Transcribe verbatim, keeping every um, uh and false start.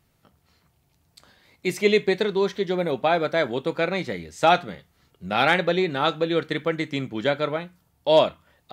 इसके लिए पितृदोष के जो मैंने उपाय बताए वो तो करना ही चाहिए। साथ में नारायण बलि, नाग बलि और त्रिपंडी तीन पूजा करवाएं और